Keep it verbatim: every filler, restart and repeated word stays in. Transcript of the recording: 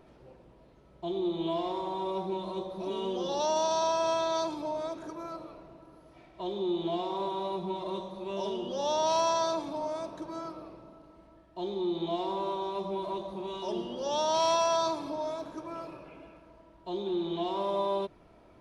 Allahu akbar. Allahu akbar. Allahu akbar. Allahu akbar. Allahu akbar. Allahu akbar. Allah